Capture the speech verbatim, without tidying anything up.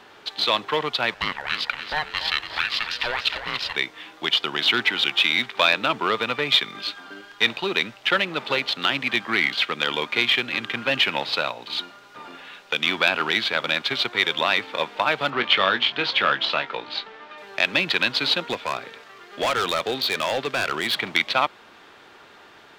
on prototype which the researchers achieved by a number of innovations, including turning the plates ninety degrees from their location in conventional cells. The new batteries have an anticipated life of five hundred charge-discharge cycles, and maintenance is simplified. Water levels in all the batteries can be topped